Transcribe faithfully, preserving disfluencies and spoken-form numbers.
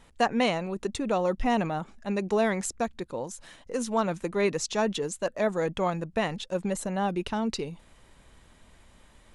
That man with the two dollar Panama and the glaring spectacles is one of the greatest judges that ever adorned the bench of Missinaba County.